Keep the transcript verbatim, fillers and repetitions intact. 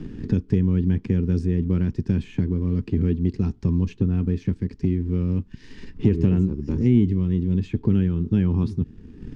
Tehát téma, hogy megkérdezi egy baráti társaságban valaki, hogy mit láttam mostanában, és effektív uh, hirtelen... Így van, így van, és akkor nagyon, nagyon hasznos.